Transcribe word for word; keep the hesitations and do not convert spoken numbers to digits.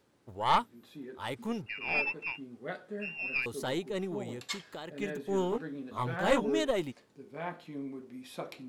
वा, ऐकून व्यावसायिक आणि वैयक्तिक कारकीर्द पळोवन आमकांय उमेद आयली.